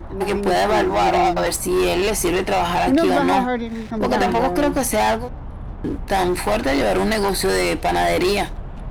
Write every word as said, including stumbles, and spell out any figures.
que pueda evaluar a ver si él le sirve trabajar aquí o no, porque tampoco creo que sea algo tan fuerte llevar un negocio de panadería.